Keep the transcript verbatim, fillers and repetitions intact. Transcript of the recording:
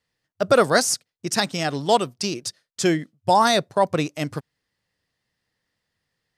A bit of risk. You're taking out a lot of debt to buy a property and